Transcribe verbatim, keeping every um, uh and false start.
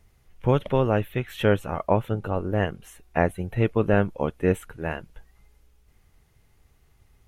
Portable light fixtures are often called lamps, as in table lamp or disc lamp.